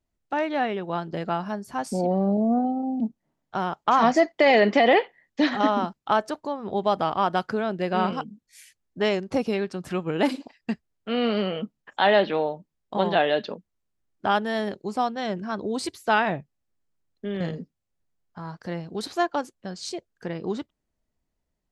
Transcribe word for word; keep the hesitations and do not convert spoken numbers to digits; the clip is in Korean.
빨리 하려고 한 내가 한 사십, 오, 아, 아, 사십 대 은퇴를? 아, 아, 조금 오바다. 아, 나 그럼 내가 하, 응, 내 은퇴 계획을 좀 들어볼래? 응, 응. 알려줘. 먼저 어, 알려줘. 나는 우선은 한 오십 살, 그, 응, 아, 그래. 오십 살까지, 시, 그래. 오십